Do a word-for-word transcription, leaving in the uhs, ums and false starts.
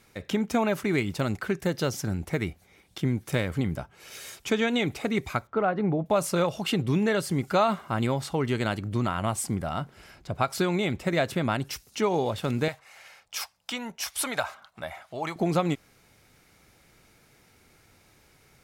네, 김태훈의 프리웨이. 저는 클테짜 쓰는 테디 김태훈입니다. 최지현님, 테디 밖을 아직 못 봤어요. 혹시 눈 내렸습니까? 아니요, 서울 지역엔 아직 눈 안 왔습니다. 자, 박소영님, 테디 아침에 많이 춥죠 하셨는데 춥긴 춥습니다. 네, 오육공삼님.